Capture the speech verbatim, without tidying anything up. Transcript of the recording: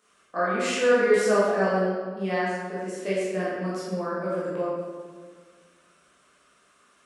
"Are you sure of yourself, Ellen?" he asked, with his face bent once more over the book.